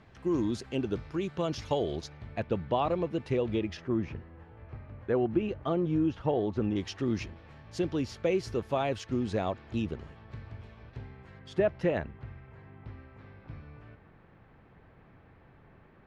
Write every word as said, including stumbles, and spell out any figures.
screws into the pre-punched holes at the bottom of the tailgate extrusion. There will be unused holes in the extrusion. Simply space the five screws out evenly. Step ten.